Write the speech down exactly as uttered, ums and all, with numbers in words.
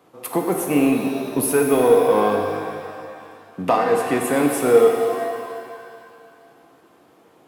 Tako kot sem usedel uh, danes, kje sem se